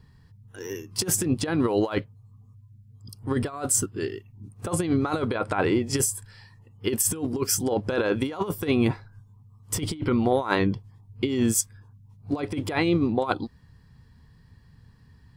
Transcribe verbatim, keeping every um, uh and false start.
just in general, like, regards, it doesn't even matter about that. It just, it still looks a lot better. The other thing to keep in mind is, like, the game might